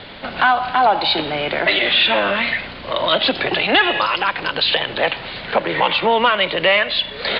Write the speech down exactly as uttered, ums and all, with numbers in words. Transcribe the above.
I'll, I'll audition later. Are you shy? Oh, that's a pity. Never mind, I can understand that. Probably wants more money to dance.